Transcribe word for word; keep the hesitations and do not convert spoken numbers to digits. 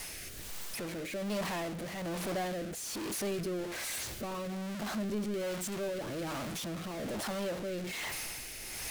就是生病还不太能负担得起，所以就帮帮这些机构养一养挺好的，他们也会